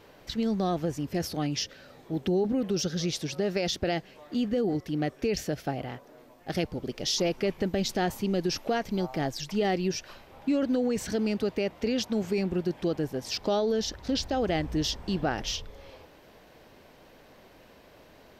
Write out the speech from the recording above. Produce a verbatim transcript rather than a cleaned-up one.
mil novas infecções, o dobro dos registros da véspera e da última terça-feira. A República Checa também está acima dos quatro mil casos diários e ordenou o encerramento até três de novembro de todas as escolas, restaurantes e bares.